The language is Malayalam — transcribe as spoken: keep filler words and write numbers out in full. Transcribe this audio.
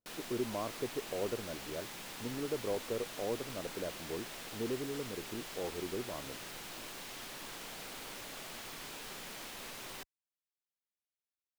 ഒരു മാർക്കറ്റ് ഓർഡർ നൽകിയാൽ നിങ്ങളുടെ ബ്രോക്കർ ഓർഡർ നടപ്പിലാക്കുമ്പോൾ നിലവിലുള്ള നിരക്കിൽ ഓഹരികൾ വാങ്ങും.